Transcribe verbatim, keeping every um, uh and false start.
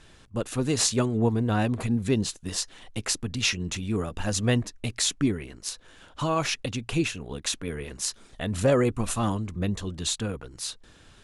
But for this young woman, I am convinced this expedition to Europe has meant experience, harsh educational experience, and very profound mental disturbance.